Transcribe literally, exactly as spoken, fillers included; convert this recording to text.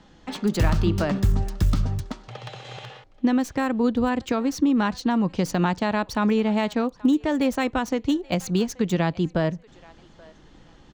ગુજરાતી પર નમસ્કાર. બુધવાર ચોવીસમી માર્ચના મુખ્ય સમાચાર આપ સાંભળી રહ્યા છો નીતલ દેસાઈ પાસેથી એસબીએસ ગુજરાતી પર.